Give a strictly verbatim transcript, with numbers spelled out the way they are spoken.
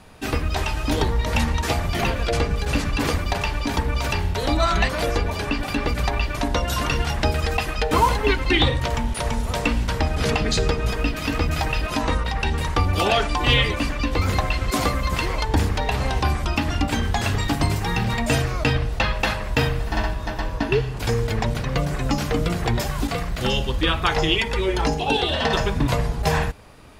Πω τι ατάξη λύθιο είναι αυτό.